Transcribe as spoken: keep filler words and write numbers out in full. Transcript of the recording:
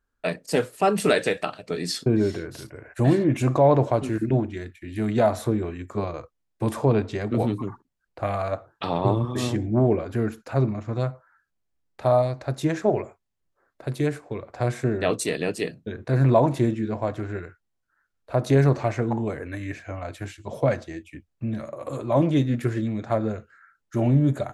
哎，再翻出来再打多一次。对对对对对，荣誉值高的话就是路结局，就亚瑟有一个不错的结果嘛，嗯哼哼，他啊，醒悟了，就是他怎么说他他他接受了，他接受了，他是了解了解。对，但是狼结局的话就是他接受他是恶人的一生了，就是个坏结局。那呃，狼结局就是因为他的荣誉感